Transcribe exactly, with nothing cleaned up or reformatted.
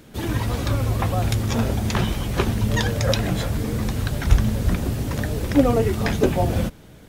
You know, like it cost the ball.